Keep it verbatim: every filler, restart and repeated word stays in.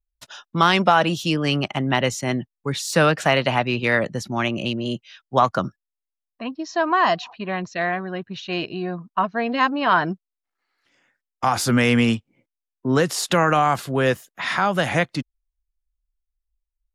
Mind, body, healing, and medicine. We're so excited to have you here this morning, Amy. Welcome. Thank you so much, Peter and Sarah. I really appreciate you offering to have me on. Awesome, Amy. Let's start off with how the heck did